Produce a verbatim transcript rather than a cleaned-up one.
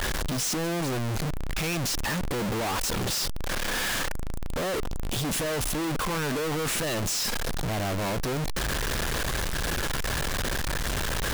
He sings and paints apple blossoms. But he fell three-cornered over a fence that I've altered.